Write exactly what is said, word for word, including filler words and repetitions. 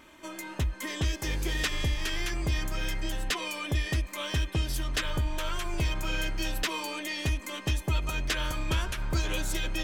Или дикий, мне бы обезболить мою душу граммом, мне бы обезболить, но без папа грамма. Вырос я без